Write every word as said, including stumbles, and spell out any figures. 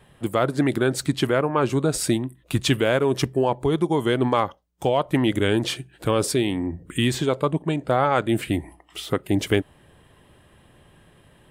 de vários imigrantes que tiveram uma ajuda sim, que tiveram tipo um apoio do governo, uma cota imigrante. Então assim, isso já está documentado, enfim, só quem tiver